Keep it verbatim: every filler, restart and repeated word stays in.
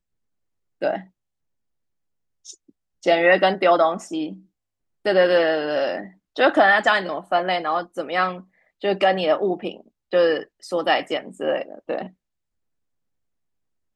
对，简约跟丢东西，对对对对对对，就可能要教你怎么分类，然后怎么样，就是跟你的物品就是说再见之类的，对。